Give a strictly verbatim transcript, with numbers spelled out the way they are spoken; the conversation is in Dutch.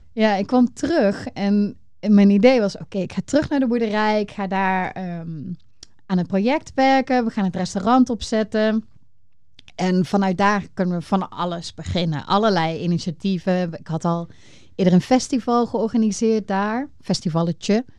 Ja, ik kwam terug en mijn idee was, oké, okay, ik ga terug naar de boerderij. Ik ga daar um, aan het project werken. We gaan het restaurant opzetten. En vanuit daar kunnen we van alles beginnen. Allerlei initiatieven. Ik had al eerder een festival georganiseerd daar. Festivalletje.